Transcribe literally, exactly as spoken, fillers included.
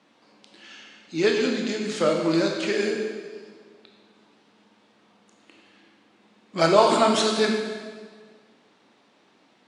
یه جا دیگه می‌فرماید که ولا خمسة